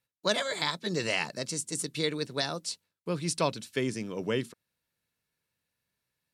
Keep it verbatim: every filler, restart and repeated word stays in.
Whatever happened to that? That just disappeared with Welch? Well, he started phasing away from